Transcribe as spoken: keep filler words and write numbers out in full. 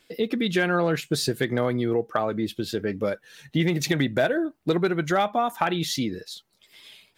It could be general or specific. Knowing you, it'll probably be specific. But do you think it's going to be better? A little bit of a drop off? How do you see this?